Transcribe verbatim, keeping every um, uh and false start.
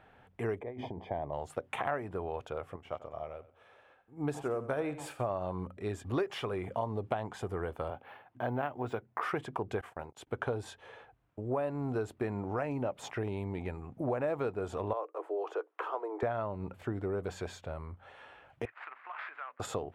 irrigation channels that carry the water from Shatt al-Arab. Mister Obaid's farm is literally on the banks of the river, and that was a critical difference because when there's been rain upstream, you know, whenever there's a lot of water coming down through the river system, it sort of flushes out the salt.